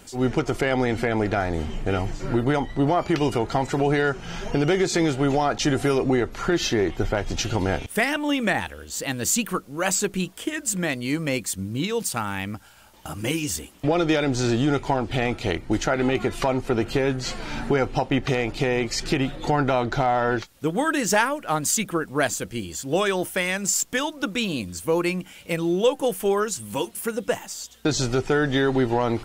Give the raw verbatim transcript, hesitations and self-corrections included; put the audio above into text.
We put the family in family dining, you know. We, we, we want people to feel comfortable here. And the biggest thing is we want you to feel that we appreciate the fact that you come in. Family matters, and the Secret Recipe Kids menu makes mealtime amazing. One of the items is a unicorn pancake. We try to make it fun for the kids. We have puppy pancakes, kitty corn dog cars. The word is out on Secret Recipes. Loyal fans spilled the beans, voting in Local four's Vote for the Best. This is the third year we've run